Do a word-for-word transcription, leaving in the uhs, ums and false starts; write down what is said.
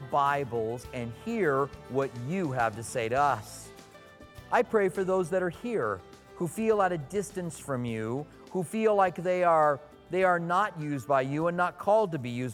Bibles and hear what you have to say to us. I pray for those that are here who feel at a distance from you, who feel like they are, they are not used by you and not called to be used